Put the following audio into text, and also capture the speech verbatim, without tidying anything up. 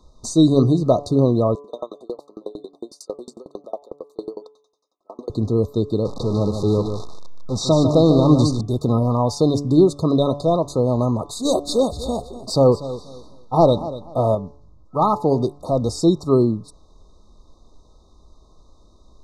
see him. He's about two hundred yards down the hill from me, and he's, so he's looking back up a field. I'm looking through a thicket up to another field. And same thing, I'm just dicking around. All of a sudden, this deer's coming down a cattle trail, and I'm like, shit, shit, shit. So I had a uh, rifle that had the see-through